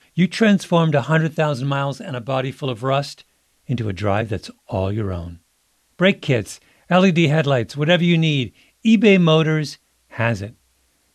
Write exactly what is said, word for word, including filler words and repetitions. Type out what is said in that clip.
You transformed one hundred thousand miles and a body full of rust into a drive that's all your own. Brake kits, L E D headlights, whatever you need, eBay Motors has it.